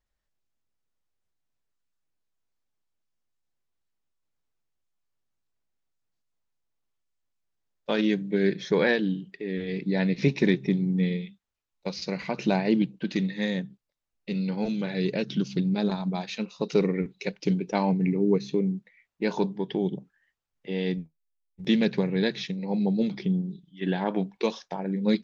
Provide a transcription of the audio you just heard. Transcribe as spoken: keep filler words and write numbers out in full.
طيب سؤال، آه، يعني فكرة إن تصريحات لاعيبة توتنهام إن هم هيقاتلوا في الملعب عشان خاطر الكابتن بتاعهم اللي هو سون ياخد بطولة. آه، دي ما توريلكش إن هم ممكن يلعبوا بضغط على اليونايتد؟